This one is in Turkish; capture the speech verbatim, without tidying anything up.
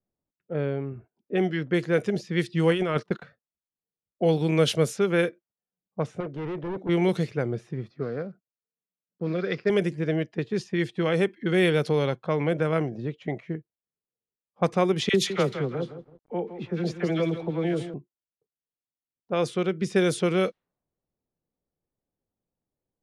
Emm, en büyük beklentim SwiftUI'nin artık olgunlaşması ve aslında geriye dönük uyumluluk eklenmesi SwiftUI'ya. Bunları eklemedikleri müddetçe SwiftUI hep üvey evlat olarak kalmaya devam edecek. Çünkü hatalı bir şey çıkartıyorlar. O işletim sisteminde onu kullanıyorsun. Daha sonra bir sene sonra